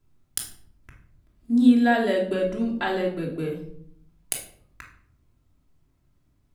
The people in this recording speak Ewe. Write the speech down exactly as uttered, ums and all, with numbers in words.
Nyi la le gbe ɖum ale gbegbe.